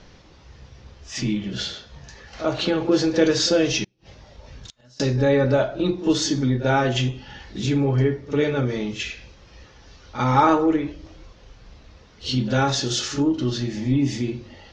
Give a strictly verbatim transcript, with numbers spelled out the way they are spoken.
filhos. Aqui é uma coisa interessante, essa ideia da impossibilidade de morrer plenamente. A árvore que dá seus frutos e vive